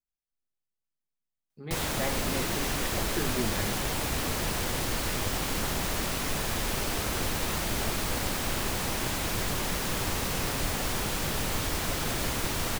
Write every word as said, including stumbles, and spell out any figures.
مش يعني م- مش نص اسبوع يعني.